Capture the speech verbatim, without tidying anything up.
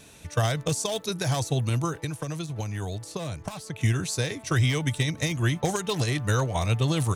tribe assaulted the household member in front of his one-year-old son. Prosecutors say Trujillo became angry over a delayed marijuana delivery.